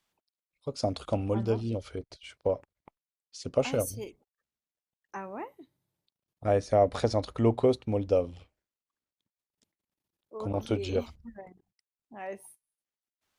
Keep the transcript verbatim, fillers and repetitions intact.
Je crois que c'est un truc en Ah non? Moldavie en fait. Je sais pas. C'est pas Ah, cher, hein. c'est... Ah ouais? Ouais, c'est après, c'est un truc low cost moldave. Comment Ok. te dire? Ouais,